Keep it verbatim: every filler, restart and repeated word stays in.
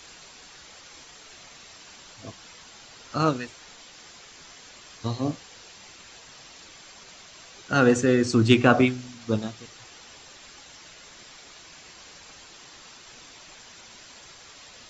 हाँ वैसे, हाँ हाँ। हाँ वैसे सूजी का भी बनाते हैं।